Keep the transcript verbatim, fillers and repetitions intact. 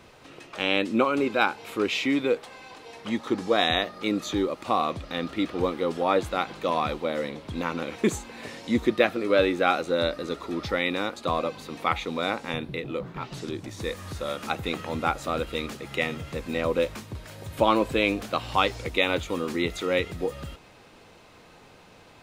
And not only that, for a shoe that you could wear into a pub and people won't go, why is that guy wearing Nanos? You could definitely wear these out as a, as a cool trainer, start up some fashion wear, and it looked absolutely sick. So I think on that side of things, again, they've nailed it. Final thing, the hype. Again, I just want to reiterate what